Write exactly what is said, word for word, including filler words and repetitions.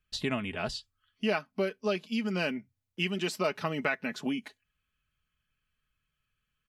You don't need us. Yeah, but like even then, even just the coming back next week.